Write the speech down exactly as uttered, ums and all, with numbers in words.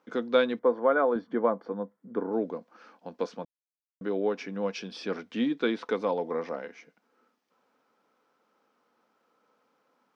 никогда не позволял издеваться над другом. Он посмотрел на себя очень-очень сердито и сказал угрожающе: